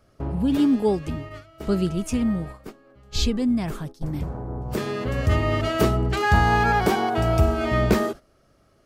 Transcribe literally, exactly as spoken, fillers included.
Уильям Голдинг, повелитель мух, Шебеннер хакиме.